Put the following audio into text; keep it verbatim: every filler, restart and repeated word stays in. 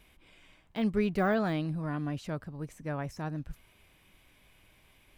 And Brie Darling, who were on my show a couple weeks ago, I saw them perform